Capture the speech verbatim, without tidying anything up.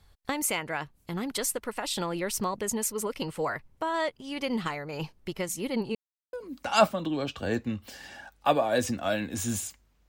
I'm Sandra, and I'm just the professional your small business was looking for. But you didn't hire me, because you didn't use... Darf man drüber streiten, aber alles in allem ist es